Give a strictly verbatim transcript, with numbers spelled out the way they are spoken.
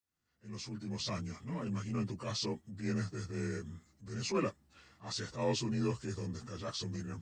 en los últimos años, ¿no? Imagino en tu caso vienes desde Venezuela hacia Estados Unidos, que es donde está Jacksonville,